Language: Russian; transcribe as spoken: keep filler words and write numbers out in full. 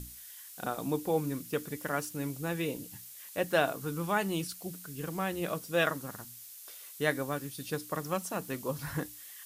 Мы помним те прекрасные мгновения. Это выбивание из Кубка Германии от Вердера. Я говорю сейчас про двадцатый год.